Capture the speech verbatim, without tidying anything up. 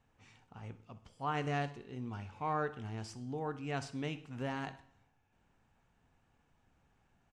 I apply that in my heart, and I ask, Lord, yes, make that